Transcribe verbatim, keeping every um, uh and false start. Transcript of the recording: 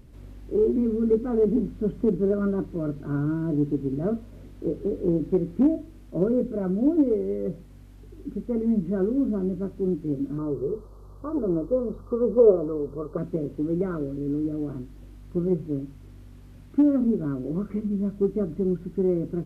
Et ne voulait pas le dire sortir devant la porte. Ah, j'étais dit là. Et, et, et perché? Oh, e per amore, che te ne gelosa, ne fa contenta. Ah, sì? Allora, che scusate, porca te, come diavolo, lo Iawan, come sei? Poi arrivavo, oh, che mi raccontiamo, siamo tutte le